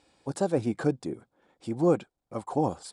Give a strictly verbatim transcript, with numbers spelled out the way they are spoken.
Whatever he could do, he would, of course,